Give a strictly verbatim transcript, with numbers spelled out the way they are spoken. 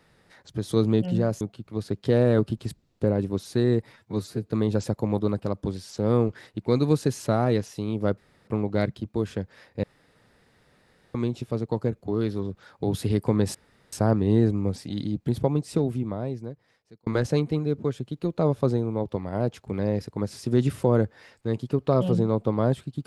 As pessoas meio que já Sim. sabem o que que você quer, o que que esperar de você, você também já se acomodou naquela posição. E quando você sai assim, vai para um lugar que, poxa, realmente fazer qualquer coisa, ou, ou se recomeçar mesmo, assim, e, e principalmente se ouvir mais, né? Você começa a entender, poxa, o que que eu tava fazendo no automático, né? Você começa a se ver de fora, né? O que que eu tava fazendo Sim. no automático e o que